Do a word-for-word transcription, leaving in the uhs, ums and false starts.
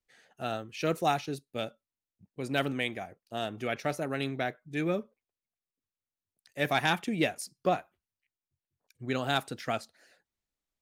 Um, showed flashes, but was never the main guy. Um, do I trust that running back duo? If I have to, yes, but we don't have to trust